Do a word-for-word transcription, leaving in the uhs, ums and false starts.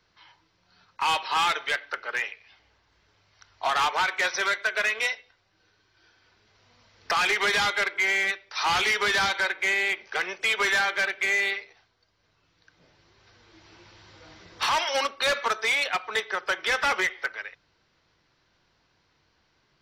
आभार व्यक्त करें। और आभार कैसे व्यक्त करेंगे? ताली बजा करके, थाली बजा करके, घंटी बजा करके हम उनके प्रति अपनी कृतज्ञता व्यक्त करें।